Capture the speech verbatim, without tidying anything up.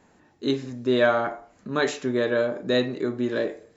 if they are merged together then it'll be like